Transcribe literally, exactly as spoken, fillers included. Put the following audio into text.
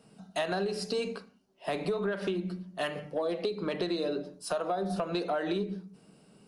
Analytic, hagiographic, and poetic material survives from the early